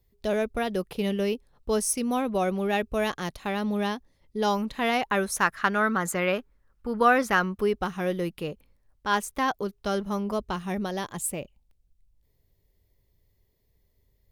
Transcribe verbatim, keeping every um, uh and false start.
উত্তৰৰ পৰা দক্ষিণলৈ, পশ্চিমৰ বড়মুৰাৰ পৰা আথাৰামুৰা, লংথাৰাই আৰু শাখানৰ মাজেৰে পূবৰ জামপুই পাহাৰলৈকে পাঁচটা উত্তলভংগ পাহাৰমালা আছে।